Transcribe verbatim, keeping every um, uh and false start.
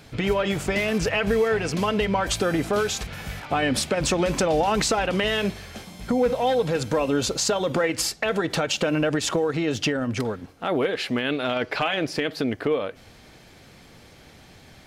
B Y U fans everywhere, it is Monday, March thirty-first. I am Spencer Linton alongside a man who, with all of his brothers, celebrates every touchdown and every score. He is Jarom Jordan. I wish, man. Uh, Kai and Samson Nacua.